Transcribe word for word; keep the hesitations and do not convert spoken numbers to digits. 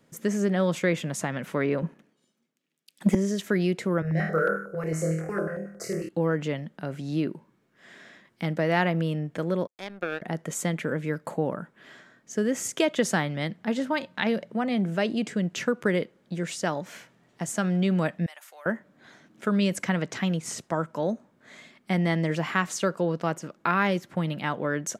This is an illustration assignment for you. This is for you to remember what is important to the origin of you. And by that I mean the little ember at the center of your core. So this sketch assignment, I just want I want to invite you to interpret it yourself as some new metaphor. For me, it's kind of a tiny sparkle. And then there's a half circle with lots of eyes pointing outwards